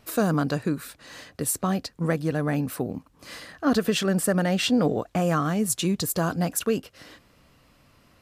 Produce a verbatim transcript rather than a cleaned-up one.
firm under hoof, despite regular rainfall. Artificial insemination, or A I, is due to start next week.